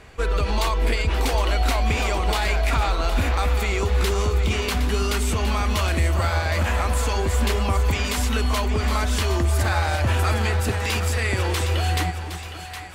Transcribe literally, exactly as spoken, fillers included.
With the mark pink corner, call me a white collar. I feel good, get good, so my money right. I'm so smooth, my feet slip out with my shoes tied. I'm into details.